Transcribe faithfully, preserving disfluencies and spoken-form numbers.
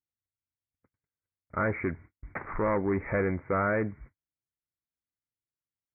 I should probably head inside.